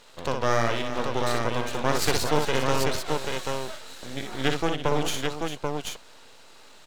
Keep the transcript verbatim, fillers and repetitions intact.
чтобы именно в боксе, потому что мастерство, мастерство это легко не получишь, легко не получишь.